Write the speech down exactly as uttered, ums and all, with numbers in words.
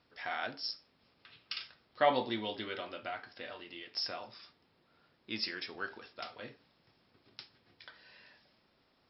pads. Probably we'll do it on the back of the L E D itself. Easier to work with that way.